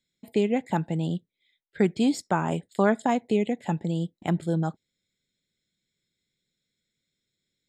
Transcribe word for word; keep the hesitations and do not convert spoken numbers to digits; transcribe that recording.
Theater Company, produced by Four or Five Theater Company and Blue Milk.